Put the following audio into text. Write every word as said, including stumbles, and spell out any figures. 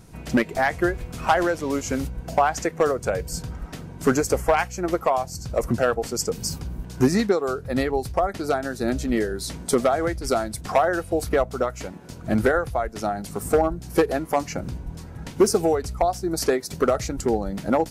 to make accurate, high-resolution plastic prototypes for just a fraction of the cost of comparable systems. The Z-Builder enables product designers and engineers to evaluate designs prior to full-scale production and verify designs for form, fit, and function. This avoids costly mistakes to production tooling and